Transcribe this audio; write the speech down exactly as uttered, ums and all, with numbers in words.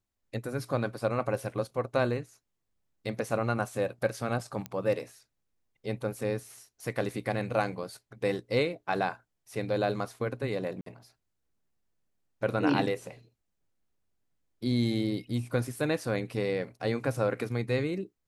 Entonces, cuando empezaron a aparecer los portales, empezaron a nacer personas con poderes. Y entonces se califican en rangos del E al A, siendo el A el más fuerte y el E el menos. Perdona, al Sí. S. Y, y consiste en eso, en que hay un cazador que es muy débil